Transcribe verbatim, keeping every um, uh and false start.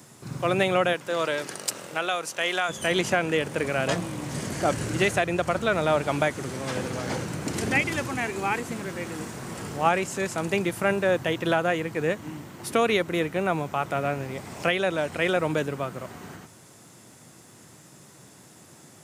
குழந்தைங்களோட எடுத்து ஒரு நல்ல ஒரு ஸ்டைலாக ஸ்டைலிஷாக வந்து எடுத்துருக்கிறாரு விஜய் சார். இந்த படத்தில் நல்லா ஒரு கம்பேக் கொடுக்கணும் எதிர்பார்க்குறேன். இந்த டைட்டில் எப்போ இருக்குது வாரிசுங்கிற டைட்டில்? வாரிசு சம்திங் டிஃப்ரெண்ட் டைட்டிலாக தான் இருக்குது. ஸ்டோரி எப்படி இருக்குதுன்னு நம்ம பார்த்தா தான் தெரியும். ட்ரெய்லரில் ட்ரெய்லர் ரொம்ப எதிர்பார்க்குறோம்.